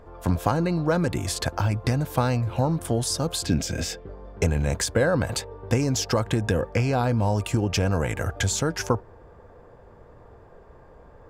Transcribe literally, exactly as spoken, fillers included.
from finding remedies to identifying harmful substances. In an experiment, they instructed their A I molecule generator to search for